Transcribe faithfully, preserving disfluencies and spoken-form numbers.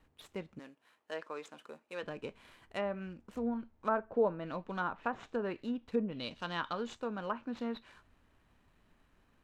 stirnun eða eitthvað á íslensku, ég veit það ekki um, þó hún var komin og búin að festa þau í tunnunni þannig að aðstofamenn læknisins